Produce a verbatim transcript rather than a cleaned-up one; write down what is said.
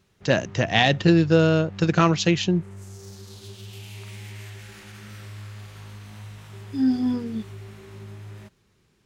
to to add to the to the conversation? Mm.